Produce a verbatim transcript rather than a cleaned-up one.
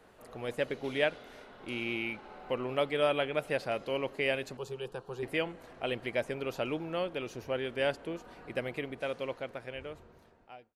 como decía, peculiar, y por un lado quiero dar las gracias a todos los que han hecho posible esta exposición, a la implicación de los alumnos, de los usuarios de Astus, y también quiero invitar a todos los cartageneros a